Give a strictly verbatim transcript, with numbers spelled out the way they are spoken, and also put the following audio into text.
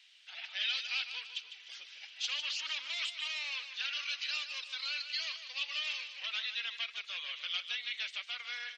Pelota a corcho. Somos unos monstruos. Ya nos retiramos. Cerrar el kiosco. Vámonos. Bueno, aquí tienen parte todos. En la técnica esta tarde,